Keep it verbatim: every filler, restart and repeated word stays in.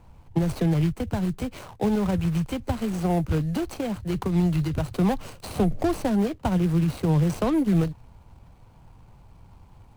Nationalité, parité, honorabilité, par exemple. Deux tiers des communes du département sont concernées par l'évolution récente du mode